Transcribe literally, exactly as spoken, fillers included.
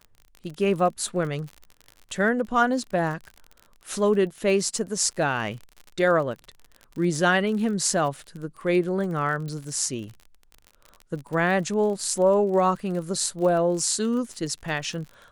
He gave up swimming, turned upon his back, floated face to the sky, derelict, resigning himself to the cradling arms of the sea. The gradual, slow rocking of the swells soothed his passion